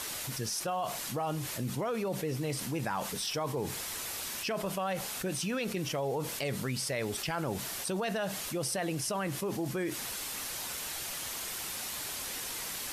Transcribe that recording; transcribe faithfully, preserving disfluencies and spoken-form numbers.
to start, run, and grow your business without the struggle. Shopify puts you in control of every sales channel. So whether you're selling signed football boots,